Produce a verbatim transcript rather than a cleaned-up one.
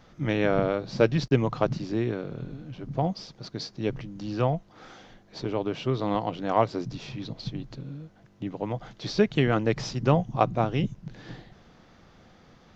Mais euh, ça a dû se démocratiser, euh, je pense, parce que c'était il y a plus de dix ans. Et ce genre de choses, en, en général, ça se diffuse ensuite euh, librement. Tu sais qu'il y a eu un accident à Paris